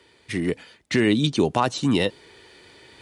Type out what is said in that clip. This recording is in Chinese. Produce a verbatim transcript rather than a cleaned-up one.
至一九八七年。